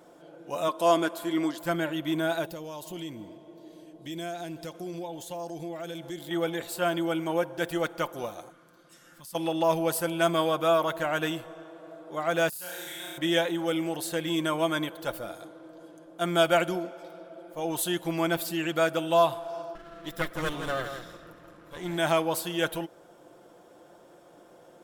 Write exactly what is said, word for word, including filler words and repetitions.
وأقامت في المجتمع بناء تواصل، بناء تقوم أوصاره على البر والإحسان والمودة والتقوى. فصلى الله وسلم وبارك عليه وعلى سائر الأنبياء والمرسلين ومن اقتفى. أما بعد، فأوصيكم ونفسي عباد الله بتقوى الله، فإنها وصية الله